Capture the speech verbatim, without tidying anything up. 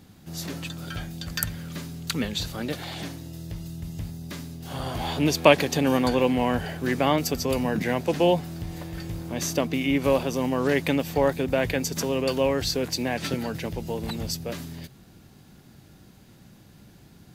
Switch button. I managed to find it. Uh, on this bike I tend to run a little more rebound, so it's a little more jumpable. My Stumpy Evo has a little more rake in the fork at the back end, so it's a little bit lower, so it's naturally more jumpable than this. But